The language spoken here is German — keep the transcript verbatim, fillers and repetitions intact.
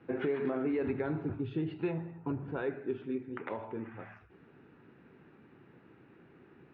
erzählt Maria die ganze Geschichte und zeigt ihr schließlich auch den Pass.